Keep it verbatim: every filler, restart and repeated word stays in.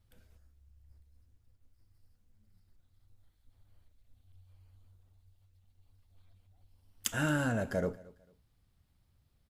Ah, la Caro.